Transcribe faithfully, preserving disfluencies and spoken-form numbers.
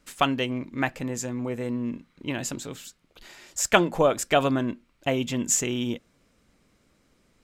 funding mechanism within, you know, some sort of skunkworks government agency.